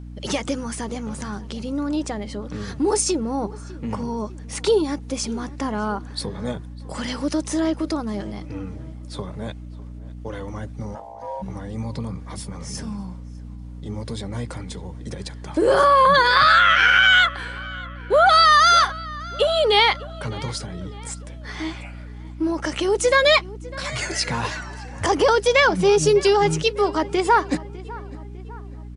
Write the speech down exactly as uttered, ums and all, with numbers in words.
いやでもさでもさ義理のお兄ちゃんでしょ、うん、もしもこう、うん、好きになってしまったらそうだねこれほど辛いことはないよね。うんそうだね。俺お前のお前妹のはずなのにそう妹じゃない感情を抱いちゃった。うわーうわーいいねかなどうしたらいいっつってもう駆け落ちだね。駆け落ちか駆け落ちだよ。青春じゅうはち切符を買ってさ